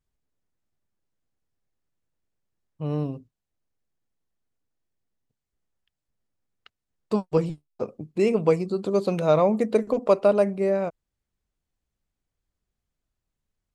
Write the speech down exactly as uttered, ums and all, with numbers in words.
हम्म। तो वही, देख वही तो तेरे को समझा रहा हूँ कि तेरे को पता लग गया।